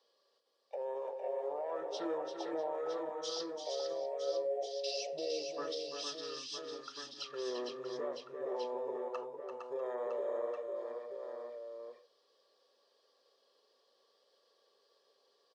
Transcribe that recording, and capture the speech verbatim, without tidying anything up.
Small businesses looking to network there.